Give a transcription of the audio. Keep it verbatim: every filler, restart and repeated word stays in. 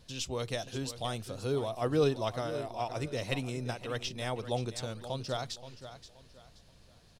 to just work out who's playing for who. I, I really like. I, I think they're heading in that direction now with longer term contracts.